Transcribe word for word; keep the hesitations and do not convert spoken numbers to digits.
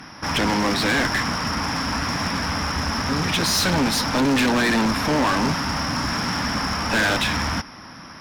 Gentle Mosaic. And we just sit in this undulating form that